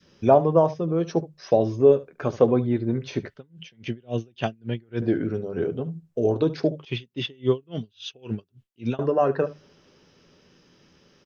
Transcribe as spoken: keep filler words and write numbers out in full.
İrlanda'da aslında böyle çok fazla kasaba girdim çıktım. Çünkü biraz da kendime göre de ürün arıyordum. Orada çok çeşitli şey gördüm ama sormadım. İrlandalı arkadaş